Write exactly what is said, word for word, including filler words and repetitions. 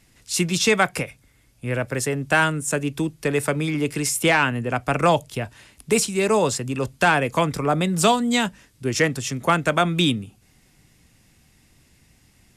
Si diceva che, in rappresentanza di tutte le famiglie cristiane della parrocchia, desiderose di lottare contro la menzogna, duecentocinquanta bambini